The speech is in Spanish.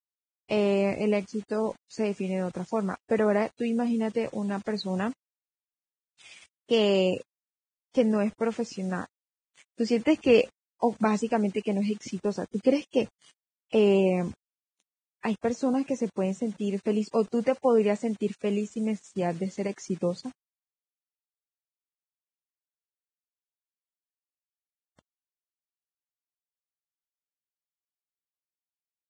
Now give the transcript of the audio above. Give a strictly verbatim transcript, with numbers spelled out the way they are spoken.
eh, el éxito se define de otra forma. Pero ahora tú imagínate una persona que, que no es profesional. Tú sientes que, o básicamente que no es exitosa. ¿Tú crees que eh, hay personas que se pueden sentir feliz, o tú te podrías sentir feliz sin necesidad de ser exitosa?